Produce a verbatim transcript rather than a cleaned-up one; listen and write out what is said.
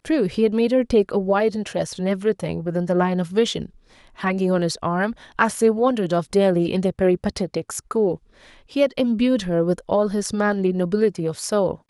True, he had made her take a wide interest in everything within the line of vision, hanging on his arm as they wandered off daily in their peripatetic school. He had imbued her with all his manly nobility of soul.